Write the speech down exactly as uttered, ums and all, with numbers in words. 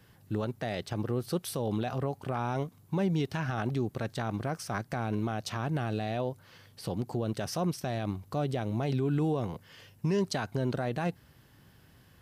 ล้วนแต่ชำรุดทรุดโทรมและรกร้างไม่มีทหารอยู่ประจำรักษาการมาช้านานแล้วสมควรจะซ่อมแซมก็ยังไม่รู้ล่วงเนื่องจากเงินรายได้